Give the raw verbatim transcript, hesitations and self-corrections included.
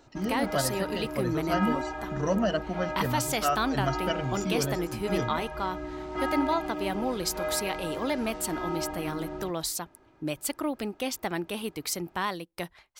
Käytössä jo yli kymmenen vuotta. F S C-standardi on kestänyt hyvin aikaa, joten valtavia mullistuksia ei ole metsänomistajalle tulossa. Metsä Groupin kestävän kehityksen päällikkö